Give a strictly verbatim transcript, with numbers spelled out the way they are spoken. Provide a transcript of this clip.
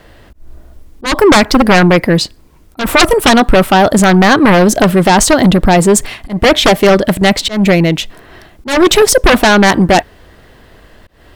Welcome back to the Groundbreakers. Our fourth and final profile is on Matt Morrows of Rivasto Enterprises and Brett Sheffield of Next Gen Drainage. Now we chose to profile Matt and Brett